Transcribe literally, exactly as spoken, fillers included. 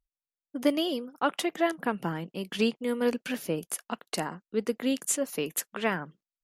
The name octagram combines a Greek numeral prefix "octa" with the Greek suffix "gram".